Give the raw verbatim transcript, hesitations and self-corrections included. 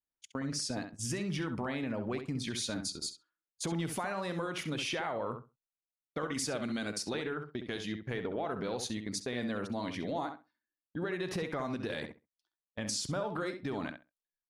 Spring scent zings your brain and awakens your senses. So when you finally emerge from the shower, thirty-seven minutes later, because you pay the water bill so you can stay in there as long as you want, you're ready to take on the day and smell great doing it.